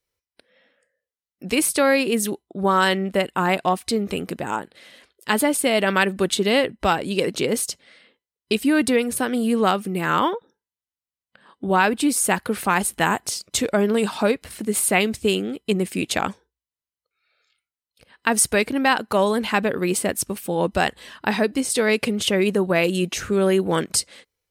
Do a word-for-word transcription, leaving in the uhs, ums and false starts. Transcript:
This story is one that I often think about. As I said, I might have butchered it, but you get the gist. If you are doing something you love now, why would you sacrifice that to only hope for the same thing in the future? I've spoken about goal and habit resets before, but I hope this story can show you the way you truly want